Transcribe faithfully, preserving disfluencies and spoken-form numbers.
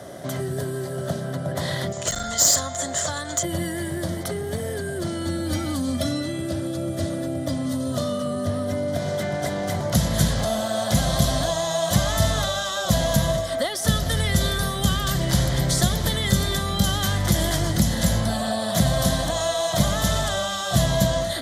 Give me something fun to do. There's something in the water, something in the water.